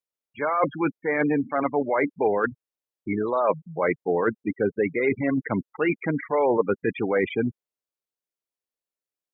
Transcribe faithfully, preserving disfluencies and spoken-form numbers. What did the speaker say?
Jobs would stand in front of a whiteboard. He loved whiteboards because they gave him complete control of a situation.